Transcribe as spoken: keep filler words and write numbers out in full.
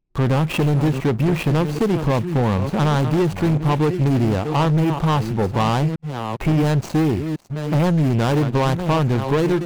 Production and distribution of City Club forums on IdeaStream Public Media are made possible by P N C and the United Black Fund of Greater